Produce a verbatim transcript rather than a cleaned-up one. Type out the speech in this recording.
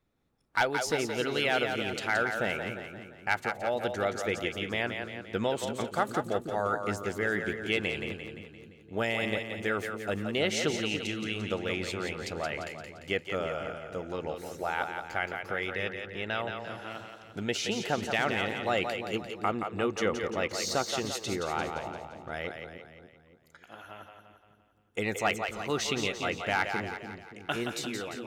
I would say literally out of the entire thing, after all the drugs they give you, man, the most uncomfortable part is the very beginning, when they're initially doing the lasering to like get the the little flap kind of created, you know? The machine comes down and it like, it, I'm no joke, it like suctions to your eyeball, right? And it's like pushing it like back in, into your like